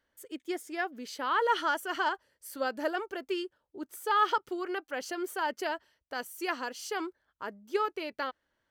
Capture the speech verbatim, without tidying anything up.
इत्यस्य विशालहासः, स्वदलं प्रति उत्साहपूर्णप्रशंसा च तस्य हर्षम् अद्योतेताम्।